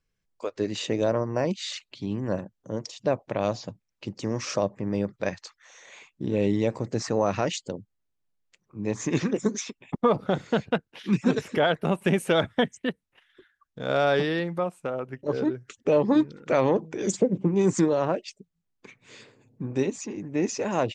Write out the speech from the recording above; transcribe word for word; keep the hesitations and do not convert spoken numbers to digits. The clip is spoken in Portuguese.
Quando eles chegaram na esquina, antes da praça, que tinha um shopping meio perto, e aí aconteceu um arrastão. Nesse... Os caras estão sem sorte. Aí é embaçado, cara. Estavam estavam pensando nisso, um arrastão. Desse, desse arrastão.